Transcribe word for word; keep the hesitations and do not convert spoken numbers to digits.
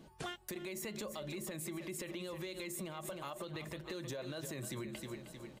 फिर गाइस जो अगली सेंसिटिविटी सेटिंग है वो गाइस यहाँ पर आप लोग देख सकते हो जर्नल सेंसिटिविटी।